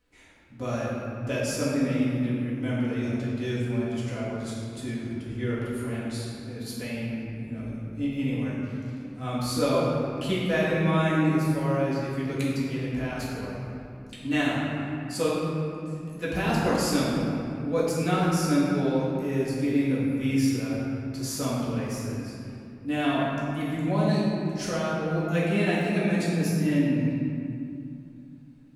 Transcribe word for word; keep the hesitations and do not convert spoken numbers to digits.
But that's something that you need to remember that you have to do if you wanna just travel just to to Europe, to France, uh, Spain, you know, a anywhere. Um, so keep that in mind as far as if you're looking to get a passport. Now, so the passport's simple. What's not simple is getting a visa to some places. Now, if you wanna travel, again, I think I mentioned this in